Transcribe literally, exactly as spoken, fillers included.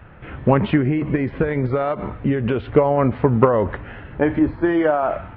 Once you heat these things up, you're just going for broke. If you see uh,